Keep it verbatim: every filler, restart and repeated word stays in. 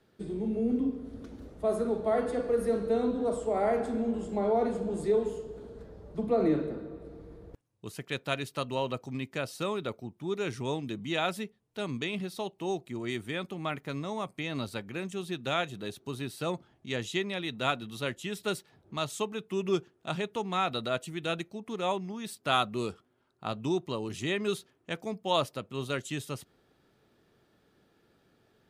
no mundo, fazendo parte e apresentando a sua arte num dos maiores museus do planeta. O secretário estadual da Comunicação e da Cultura, João de Biasi, também ressaltou que o evento marca não apenas a grandiosidade da exposição e a genialidade dos artistas, mas, sobretudo, a retomada da atividade cultural no estado. A dupla Os Gêmeos é composta pelos artistas